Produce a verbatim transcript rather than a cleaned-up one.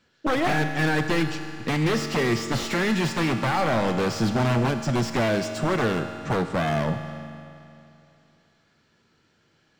Well, yeah. And, and I think in this case, the strangest thing about all of this is when I went to this guy's Twitter profile,